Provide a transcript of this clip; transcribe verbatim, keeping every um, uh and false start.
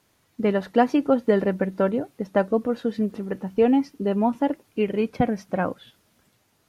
De los clásicos del repertorio, destacó por sus interpretaciones de Mozart y Richard Strauss.